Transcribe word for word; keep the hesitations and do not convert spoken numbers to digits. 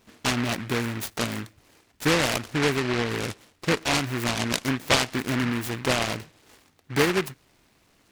on that billion stone. Joab, who was a warrior, put on his armor and fought the enemies of God. David's